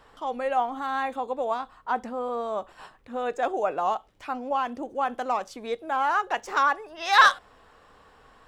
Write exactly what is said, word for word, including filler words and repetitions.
เขาไม่ร้องไห้เขาก็บอกว่าอ่ะเธอเธอจะหัวเราะทั้งวันทุกวันตลอดชีวิตนะกับฉันเงี้ย